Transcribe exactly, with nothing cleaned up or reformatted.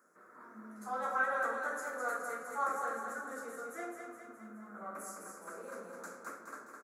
전혀 관련을 못한 친구였지. 고등학생이 무슨 뜻이 있었지? 그렇지.